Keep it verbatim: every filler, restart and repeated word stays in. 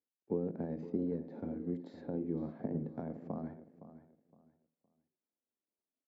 When I see it reach your hand, I find